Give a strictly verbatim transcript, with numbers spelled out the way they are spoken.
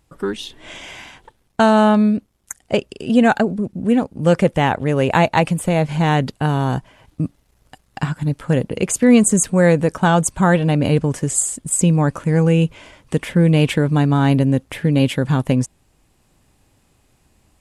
workers? Um, you know, we don't look at that really. I, I can say I've had, uh, how can I put it, experiences where the clouds part and I'm able to s- see more clearly the true nature of my mind and the true nature of how things